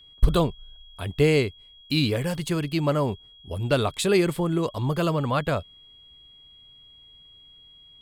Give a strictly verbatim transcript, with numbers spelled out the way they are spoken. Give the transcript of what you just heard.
అద్భుతం! అంటే ఈ ఏడాది చివరికి మనం వంద లక్షల ఇయర్ఫోన్లు అమ్మగలమన్నమాట.